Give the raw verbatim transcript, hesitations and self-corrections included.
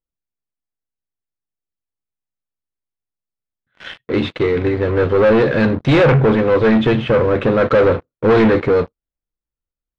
Es que le dice, me fue en tier cocinó ceviche de chicharrón aquí en la casa. Uy, le quedó